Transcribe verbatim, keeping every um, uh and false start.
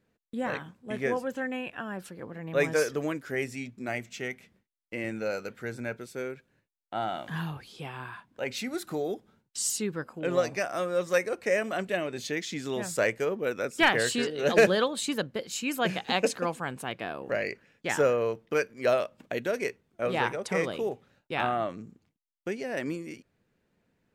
Yeah, like, like because, what was her name? Oh, I forget what her name like was. Like the, the one crazy knife chick in the, the prison episode. Um, oh, yeah. Like, she was cool. Super cool. And like, I was like, okay, I'm I'm down with the chick. She's a little yeah. psycho, but that's yeah, the character. She's a little. She's a bit. She's like an ex-girlfriend psycho. Right. Yeah. So, but uh, I dug it. I was yeah, like, okay, totally. cool. Yeah. Um, but yeah, I mean,